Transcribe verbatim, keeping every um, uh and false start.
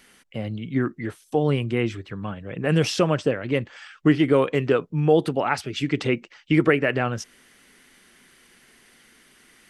and you're, you're fully engaged with your mind. Right. And then there's so much there. Again, we could go into multiple aspects. You could take, you could break that down as